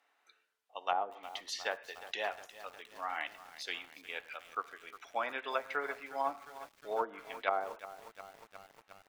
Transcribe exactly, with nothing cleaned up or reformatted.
allows you to set the depth of the grind. So you can get a perfectly pointed electrode if you want, or you can dial